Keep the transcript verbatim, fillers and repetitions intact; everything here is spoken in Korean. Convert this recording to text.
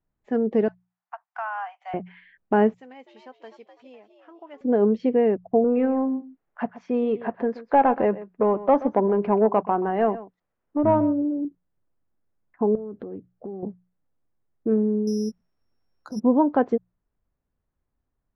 말씀드렸 아까 이제 말씀해 주셨다시피 한국에서는 음식을 공유 같이 같은 숟가락으로 떠서 먹는 경우가 많아요. 음, 그런 경우도 있고, 음, 그 부분까지